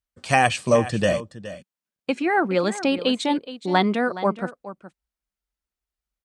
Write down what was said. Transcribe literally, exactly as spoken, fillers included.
Cash flow today. If you're a real estate agent, lender, or professional